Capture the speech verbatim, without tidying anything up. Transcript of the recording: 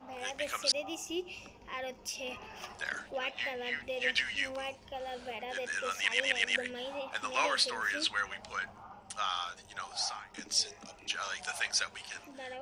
ভেড়াকে ছেড়ে দিছি আর হচ্ছে হোয়াইট কালারদের হোয়াইট কালার ভেড়াদেরকে সাইড একদম মাইরে and the lower story is where we put uh you know the science and like the things that we can